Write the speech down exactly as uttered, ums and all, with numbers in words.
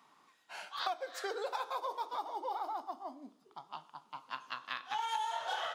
好吃了。